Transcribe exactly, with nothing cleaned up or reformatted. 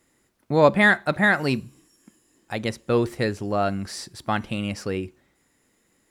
Well, apparent, apparently, I guess both his lungs spontaneously